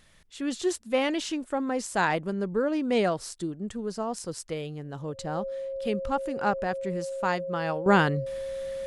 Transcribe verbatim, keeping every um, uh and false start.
She was just vanishing from my side when the burly male student, who was also staying in the hotel, came puffing up after his five-mile run.